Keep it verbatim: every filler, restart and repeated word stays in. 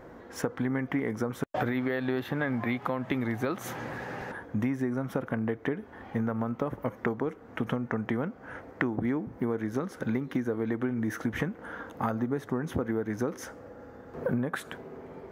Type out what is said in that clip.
supplementary exams, revaluation and recounting results. These exams are conducted in the month of October two thousand twenty-one. To view your results, link is available in description. All the best students for your results. Next,